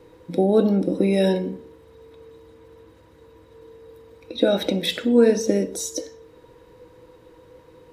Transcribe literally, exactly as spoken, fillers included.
Boden berühren, wie du auf dem Stuhl sitzt.